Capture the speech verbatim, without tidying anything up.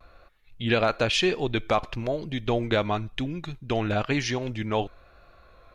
Il est rattaché au département du Donga Mantung dans la région du Nord.